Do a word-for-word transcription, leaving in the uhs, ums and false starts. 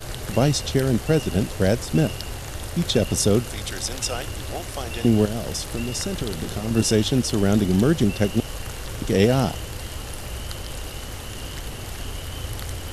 Vice Chair and President Brad Smith. Each episode features insight you won't find anywhere else from the center of the conversation surrounding emerging technology like A I.